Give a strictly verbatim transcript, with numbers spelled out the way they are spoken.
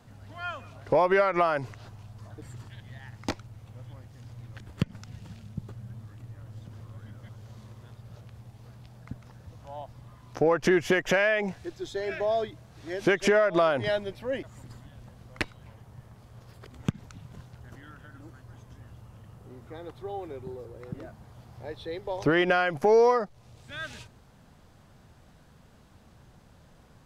twelve yard line. Four, two, six, hang. Hit the same ball. Hit six same yard ball line. And the three. You're kind of throwing it a little, Andy. Yeah. All right, same ball. Three, nine, four. Seven.